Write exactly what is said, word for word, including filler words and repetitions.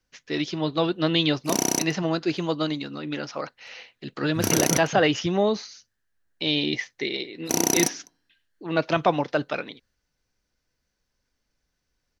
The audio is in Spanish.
este, dijimos, no, no niños, ¿no? En ese momento dijimos, no niños, ¿no? Y miras ahora. El problema es que la casa la hicimos, este, es una trampa mortal para niños.